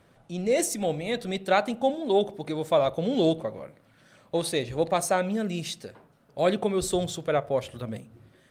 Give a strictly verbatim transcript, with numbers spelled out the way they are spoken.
E nesse momento me tratem como um louco, porque eu vou falar como um louco agora. Ou seja, eu vou passar a minha lista. Olhe como eu sou um super apóstolo também.